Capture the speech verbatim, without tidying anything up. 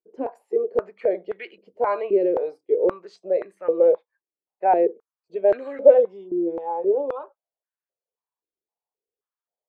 Taksim, Kadıköy gibi iki tane yere özgü. Onun dışında insanlar gayet ve normal giyiniyor yani ama